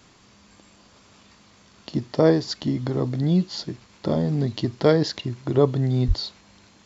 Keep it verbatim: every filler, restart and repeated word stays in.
китайские гробницы тайны китайских гробниц